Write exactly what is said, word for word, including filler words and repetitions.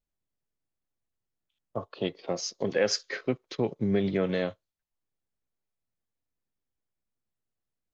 Okay, krass. Und er ist Kryptomillionär.